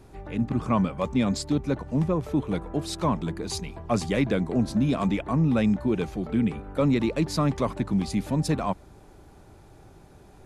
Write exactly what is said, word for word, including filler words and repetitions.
en programme wat nie aanstootlik, onwelvoeglik of skadelik is nie. As jy dink ons nie aan die aanlyn kode voldoen nie, kan jy die Uitsaai Klagtekommissie van Suid-Afrika